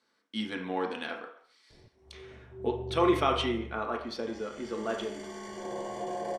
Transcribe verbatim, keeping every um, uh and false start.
even more than ever. Well, Tony Fauci, uh, like you said, he's a he's a legend.